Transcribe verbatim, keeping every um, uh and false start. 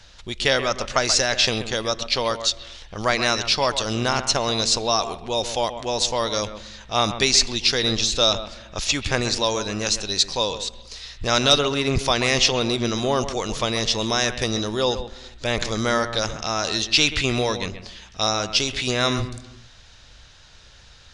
We care about the price action, we care about the charts, and right now the charts are not telling us a lot with Wells Fargo um, basically trading just a, a few pennies lower than yesterday's close. Now another leading financial, and even a more important financial, in my opinion, the real Bank of America, uh, is J P Morgan. Uh, J P M